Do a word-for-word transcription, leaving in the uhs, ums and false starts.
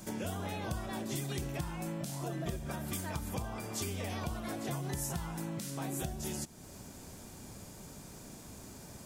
Não é hora de brincar, comer pra ficar forte, é hora de almoçar. Mas antes